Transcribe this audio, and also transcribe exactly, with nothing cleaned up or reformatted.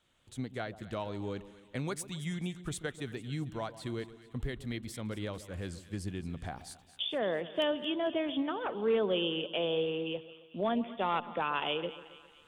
Ultimate Guide to Dollywood, and what's the unique perspective that you brought to it compared to maybe somebody else that has visited in the past? Sure. So, you know, there's not really a one-stop guide